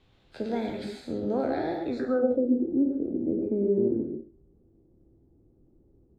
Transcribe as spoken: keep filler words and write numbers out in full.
slash Flora is located within the tube.